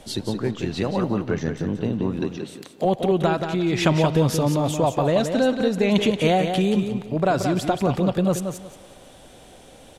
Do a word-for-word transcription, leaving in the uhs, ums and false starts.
se concretize. É um orgulho para a gente, eu não tenho dúvida disso. Outro dado que chamou a atenção na sua palestra, presidente, é que o Brasil está plantando apenas